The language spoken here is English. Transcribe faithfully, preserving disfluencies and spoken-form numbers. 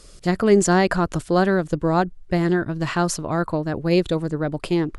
Jacqueline's eye caught the flutter of the broad banner of the House of Arkell that waved over the rebel camp.